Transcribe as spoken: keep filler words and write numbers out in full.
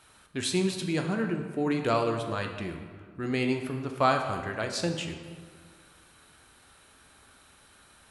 There seems to be one hundred forty dollars my due, remaining from the five hundred dollars I sent you.